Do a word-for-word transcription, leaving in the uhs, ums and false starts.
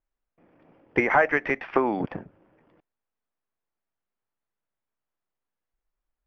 Dehydrated food.